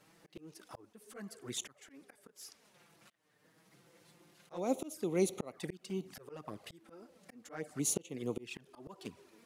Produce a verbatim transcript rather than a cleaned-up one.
our different restructuring efforts. Our efforts to raise productivity, develop our people, and drive research and innovation are working.